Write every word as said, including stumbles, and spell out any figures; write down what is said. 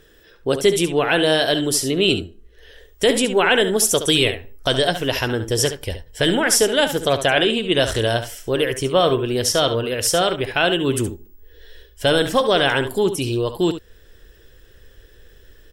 وتجب على المسلمين، تجب على المستطيع، قد أفلح من تزكى. فالمعسر لا فطرة عليه بلا خلاف، والاعتبار باليسار والإعسار بحال الوجوب. فمن فضل عن قوته وقوت